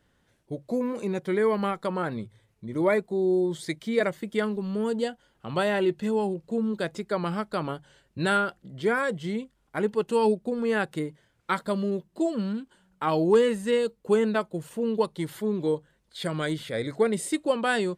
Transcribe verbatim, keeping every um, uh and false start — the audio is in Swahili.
Hukumu inatolewa mahakamani. Niliwahi kusikia rafiki yangu mmoja ambaye alipewa hukumu katika mahakama, na jaji alipotoa hukumu yake akamhukumu aweze kwenda kufungwa kifungo cha maisha. Ilikuwa ni siku ambayo